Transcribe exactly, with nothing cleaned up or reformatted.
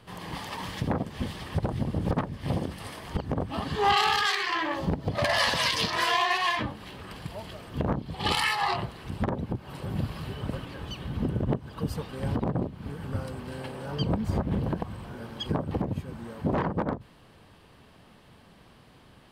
Because of the young, the young ones, uh, they are usually out.